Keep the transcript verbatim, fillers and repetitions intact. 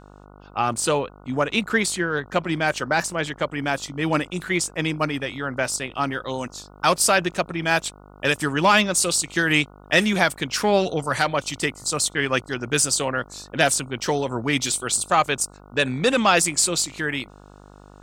Um, so you want to increase your company match or maximize your company match. You may want to increase any money that you're investing on your own outside the company match. And if you're relying on Social Security and you have control over how much you take from Social Security, like you're the business owner and have some control over wages versus profits, then minimizing Social Security